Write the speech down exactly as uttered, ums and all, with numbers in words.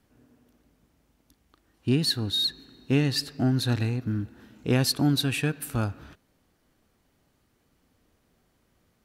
Jesus, er ist unser Leben, er ist unser Schöpfer.